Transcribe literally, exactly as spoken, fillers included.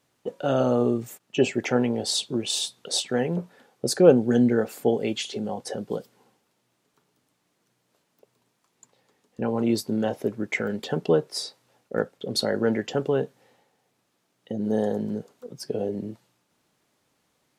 of just returning a, a string, let's go ahead and render a full H T M L template. And I want to use the method return templates, or I'm sorry, render template. And then let's go ahead and